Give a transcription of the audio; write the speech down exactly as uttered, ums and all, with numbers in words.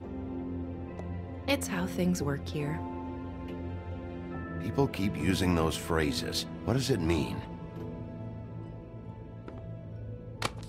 It's how things work here. People keep using those phrases. What does it mean?